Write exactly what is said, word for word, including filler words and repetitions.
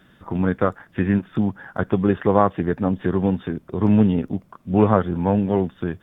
Komunita cizinců, ať to byli Slováci, Vietnamci, Rumunci, Rumuni, Bulhaři, Mongolci,